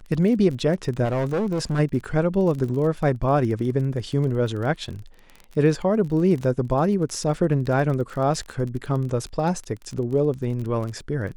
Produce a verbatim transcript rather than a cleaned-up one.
It may be objected that although this might be credible of the glorified body of even the human resurrection, it is hard to believe that the body which suffered and died on the cross could become thus plastic to the will of the indwelling Spirit.